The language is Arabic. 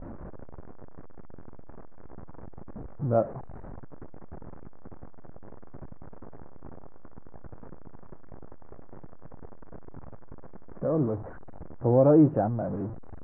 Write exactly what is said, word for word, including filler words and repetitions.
لا. مش هقول لك. هو رئيس يا عم امريكا.